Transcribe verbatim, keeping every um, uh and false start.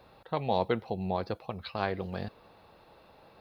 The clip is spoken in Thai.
ถ้าหมอเป็นผมหมอจะผ่อนคลายลงไหม